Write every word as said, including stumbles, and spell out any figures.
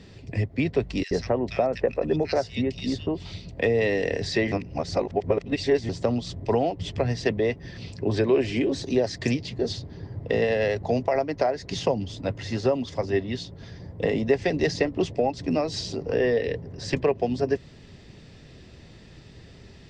Repito aqui, é salutar até para a democracia que isso é, seja uma salutar para todos. Estamos prontos para receber os elogios e as críticas é, como parlamentares que somos, né? Precisamos fazer isso é, e defender sempre os pontos que nós é, se propomos a defender.